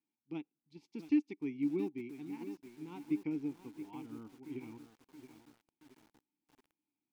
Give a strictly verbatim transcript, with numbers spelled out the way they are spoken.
But just statistically, you will be, and that's not because of the water, you know.